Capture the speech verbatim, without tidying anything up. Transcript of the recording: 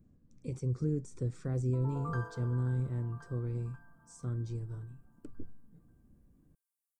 It includes the Frazioni of Gemini and Torre San Giovanni.